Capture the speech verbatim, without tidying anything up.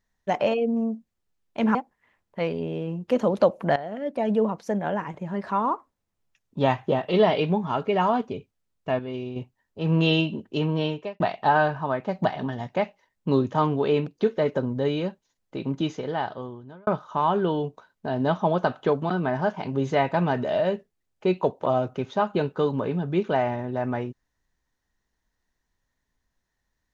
là em em học thì cái thủ tục để cho du học sinh ở lại thì hơi khó. Dạ dạ, ý là em muốn hỏi cái đó á chị, tại vì em nghe em nghe các bạn ờ, không phải các bạn mà là các người thân của em trước đây từng đi á, thì cũng chia sẻ là ừ nó rất là khó luôn, là nếu không có tập trung á mà hết hạn visa cái mà để cái cục ờ, kiểm soát dân cư Mỹ mà biết là là mày